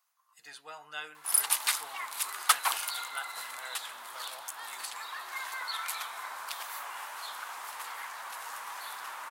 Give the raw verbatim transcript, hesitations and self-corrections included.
It is well known for its performance of French and Latin American Baroque music.